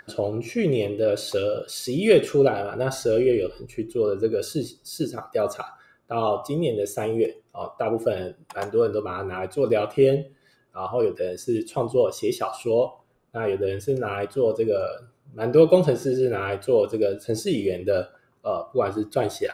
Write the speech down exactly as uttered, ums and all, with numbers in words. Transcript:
从去年的十一月出来嘛，那十二月有人去做了这个 市, 市场调查，到今年的三月、哦、大部分蛮多人都把它拿来做聊天，然后有的人是创作写小说，那有的人是拿来做这个，蛮多工程师是拿来做这个程式语言的呃，不管是撰写